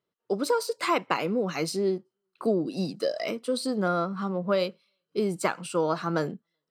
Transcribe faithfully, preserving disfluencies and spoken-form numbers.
我不知道是太白目还是故意的、欸、就是呢他们会一直讲说他们